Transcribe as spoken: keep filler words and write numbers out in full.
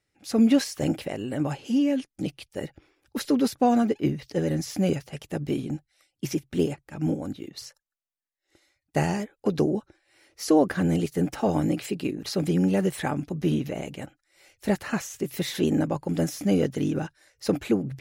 som just den kvällen var helt nykter och stod och spanade ut över den snötäckta byn i sitt bleka månljus. Där och då såg han en liten tanig figur som vinglade fram på byvägen för att hastigt försvinna bakom den snödriva som plogbilen